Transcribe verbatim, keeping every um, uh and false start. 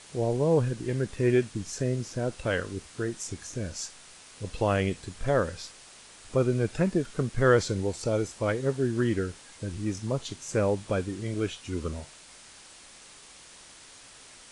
Boileau had imitated the same satire with great success, applying it to Paris, but an attentive comparison will satisfy every reader that he is much excelled by the English Juvenal.